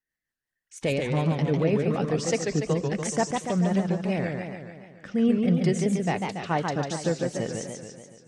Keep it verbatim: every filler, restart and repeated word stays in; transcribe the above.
Stay at home and away from other sick people except for medical care. Clean and disinfect high-touch surfaces.